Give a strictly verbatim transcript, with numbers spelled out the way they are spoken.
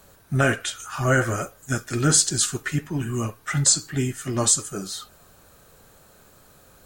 Note, however, that the list is for people who are principally philosophers.